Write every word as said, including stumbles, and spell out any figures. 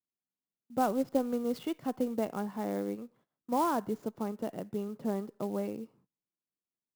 But with the ministry cutting back on hiring, more are disappointed at being turned away.